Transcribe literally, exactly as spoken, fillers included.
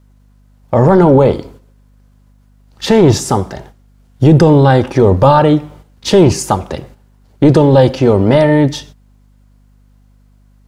Run away. Change something. You don't like your body? Change something. You don't like your marriage?